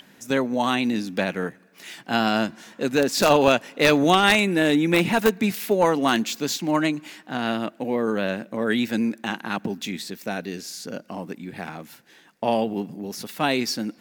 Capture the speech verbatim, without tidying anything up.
Their wine is better. Uh, the, so uh, uh, wine, uh, you may have it before lunch this morning, uh, or uh, or even uh, apple juice if that is uh, all that you have. All will, will suffice, and